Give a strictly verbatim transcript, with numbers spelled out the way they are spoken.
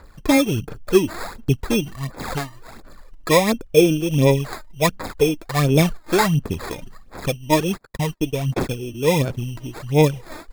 Tell the truth, the truth at the time. God only knows what state our last blanket is. The body's confidential lower in his voice.